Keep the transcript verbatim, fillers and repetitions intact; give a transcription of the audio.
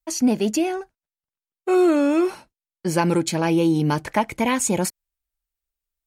Jsi neviděl? Mm. Zamručela její matka, která si roz...